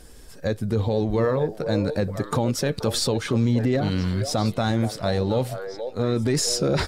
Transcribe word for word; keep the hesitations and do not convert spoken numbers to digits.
at the whole world and at the concept of social media. Mm. Sometimes I love uh, this uh,